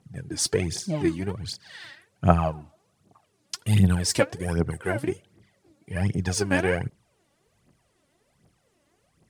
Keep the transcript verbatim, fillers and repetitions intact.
and the space, yeah. the universe. Um, and, you know, it's kept together by gravity. Right? It doesn't matter